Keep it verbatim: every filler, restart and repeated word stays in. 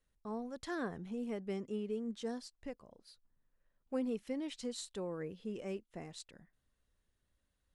All the time he had been eating just pickles. When he finished his story, he ate faster.